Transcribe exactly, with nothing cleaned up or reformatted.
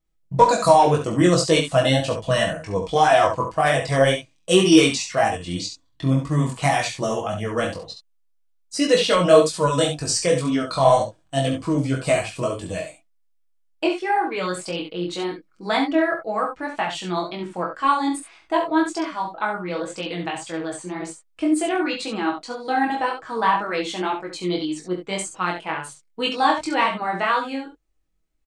Book a call with the Real Estate Financial Planner to apply our proprietary eighty-eight strategies to improve cash flow on your rentals. See the show notes for a link to schedule your call and improve your cash flow today. If you're a real estate agent, lender, or professional in Fort Collins that wants to help our real estate investor listeners, consider reaching out to learn about collaboration opportunities with this podcast. We'd love to add more value